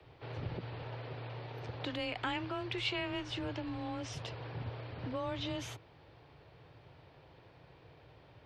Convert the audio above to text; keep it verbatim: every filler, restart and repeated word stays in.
Today I'm going to share with you the most gorgeous